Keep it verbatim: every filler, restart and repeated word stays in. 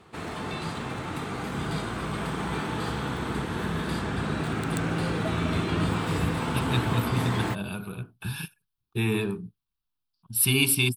Eh, sí, sí,